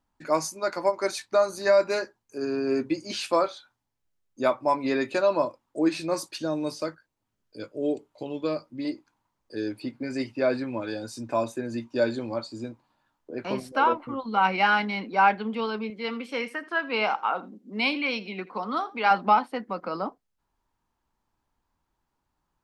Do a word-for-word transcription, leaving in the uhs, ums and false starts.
Aslında kafam karışıktan ziyade e, bir iş var yapmam gereken ama o işi nasıl planlasak e, o konuda bir e, fikrinize ihtiyacım var. Yani sizin tavsiyenize ihtiyacım var. Sizin bu ekonomiyle alakalı. Estağfurullah. Yani yardımcı olabileceğim bir şeyse tabii. A- Neyle ilgili konu? Biraz bahset bakalım.